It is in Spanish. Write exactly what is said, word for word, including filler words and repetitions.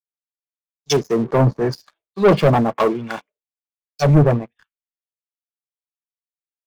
Desde entonces, todos llaman a Paulina "la Viuda Negra".